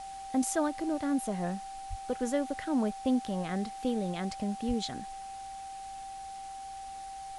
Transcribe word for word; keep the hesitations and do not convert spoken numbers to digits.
and so I could not answer her, but was overcome with thinking and feeling and confusion.